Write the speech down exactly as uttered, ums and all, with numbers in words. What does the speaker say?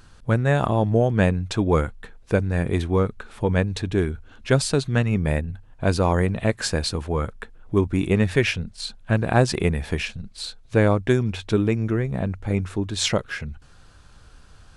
When there are more men to work than there is work for men to do, just as many men as are in excess of work will be inefficients, and as inefficients they are doomed to lingering and painful destruction.